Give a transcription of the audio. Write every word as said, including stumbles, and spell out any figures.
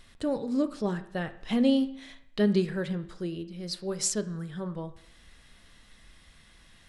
"Don't look like that, Penny," Dundee heard him plead, his voice suddenly humble.